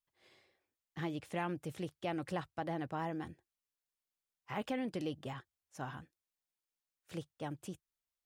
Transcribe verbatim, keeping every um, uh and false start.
Han gick fram till flickan och klappade henne på armen. Här kan du inte ligga, sa han. Flickan tittade